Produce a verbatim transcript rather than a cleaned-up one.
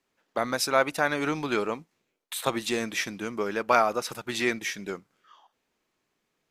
Ben mesela bir tane ürün buluyorum. Tutabileceğini düşündüğüm böyle bayağı da satabileceğini düşündüğüm.